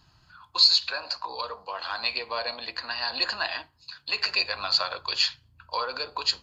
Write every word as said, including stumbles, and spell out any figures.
उस स्ट्रेंथ को और बढ़ाने के बारे में लिखना है, लिखना है, लिख के करना सारा कुछ। और अगर कुछ